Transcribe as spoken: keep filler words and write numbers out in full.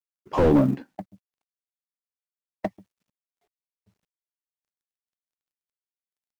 Poland.